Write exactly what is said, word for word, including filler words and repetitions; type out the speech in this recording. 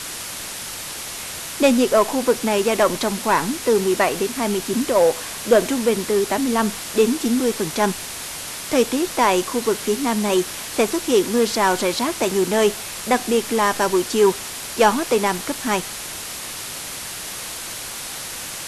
Nền nhiệt ở khu vực này dao động trong khoảng từ mười bảy đến hai mươi chín độ, độ ẩm trung bình từ tám mươi lăm đến chín mươi phần trăm. Thời tiết tại khu vực phía Nam này sẽ xuất hiện mưa rào rải rác tại nhiều nơi, đặc biệt là vào buổi chiều, gió Tây Nam cấp hai.